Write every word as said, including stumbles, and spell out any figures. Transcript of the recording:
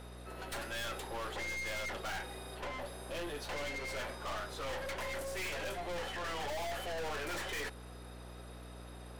And then, of course, it's down at the back. And it's going to the second car. So, you can see, and it will go through all four, in this case,